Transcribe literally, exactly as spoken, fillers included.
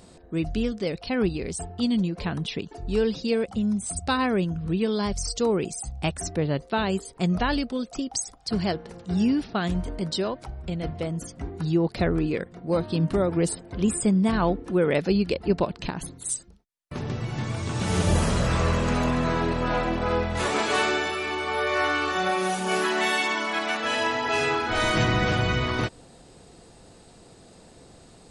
rebuild their careers in a new country. You'll hear inspiring real-life stories, expert advice, and valuable tips to help you find a job and advance your career. Work in progress. Listen now wherever you get your podcasts.